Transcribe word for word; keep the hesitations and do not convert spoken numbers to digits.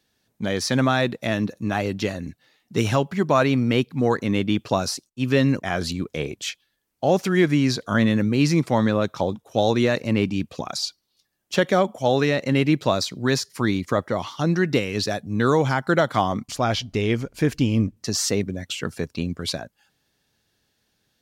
niacinamide and Niagen. They help your body make more N A D plus even as you age. All three of these are in an amazing formula called Qualia N A D plus. Check out Qualia N A D plus risk-free for up to one hundred days at neurohacker.com slash Dave15 to save an extra fifteen percent.